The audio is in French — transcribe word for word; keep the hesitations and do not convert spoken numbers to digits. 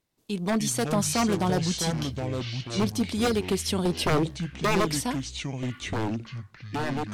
Ils bondissaient ensemble dans la boutique, multipliaient les questions rituelles. Et avec ça,